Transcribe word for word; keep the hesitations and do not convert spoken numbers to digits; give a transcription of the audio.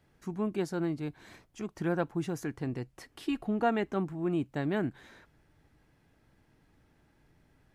두 분께서는 이제 쭉 들여다보셨을 텐데 특히 공감했던 부분이 있다면